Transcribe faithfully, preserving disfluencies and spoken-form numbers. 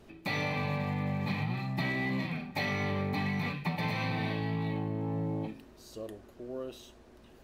Subtle chorus.